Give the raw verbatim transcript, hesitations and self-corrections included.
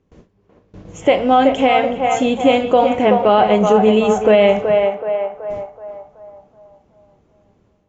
Stagmont Camp, Qi Tian Gong Temple and Jubilee Square